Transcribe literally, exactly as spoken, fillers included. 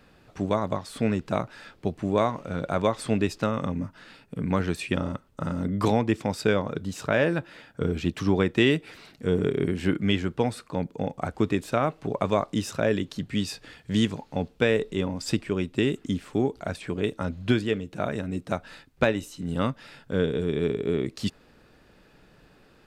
pouvoir avoir son état, pour pouvoir euh, avoir son destin en main. Euh, moi, je suis un, un grand défenseur d'Israël, euh, j'ai toujours été, euh, je, mais je pense qu'à côté de ça, pour avoir Israël et qu'il puisse vivre en paix et en sécurité, il faut assurer un deuxième État, et un État palestinien euh, euh, qui